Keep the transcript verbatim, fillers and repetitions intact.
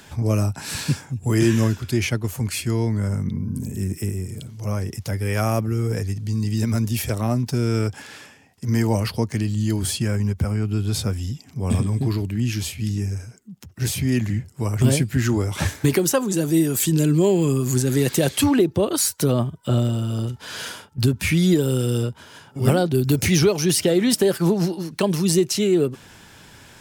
Voilà. Oui, non, écoutez, chaque fonction euh, est, est, voilà, est agréable, elle est bien évidemment différente, euh, mais voilà, je crois qu'elle est liée aussi à une période de sa vie. Voilà, donc aujourd'hui, je suis, euh, je suis élu, voilà, je ouais. ne suis plus joueur. Mais comme ça, vous avez euh, finalement, euh, vous avez été à tous les postes euh, depuis, euh, oui. voilà, de, depuis joueur jusqu'à élu, c'est-à-dire que vous, vous, quand vous étiez... Euh,